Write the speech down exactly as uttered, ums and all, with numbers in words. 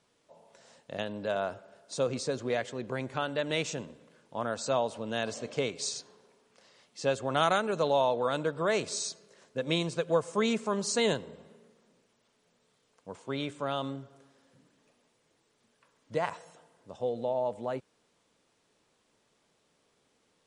And uh, so he says we actually bring condemnation on ourselves when that is the case. He says we're not under the law, we're under grace. That means that we're free from sin. We're free from death, the whole law of life.